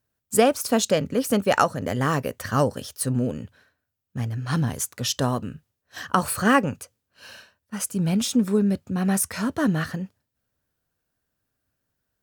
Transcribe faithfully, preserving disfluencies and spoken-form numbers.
Selbstverständlich sind wir auch in der Lage, traurig zu muhen. Meine Mama ist gestorben. Auch fragend, was die Menschen wohl mit Mamas Körper machen.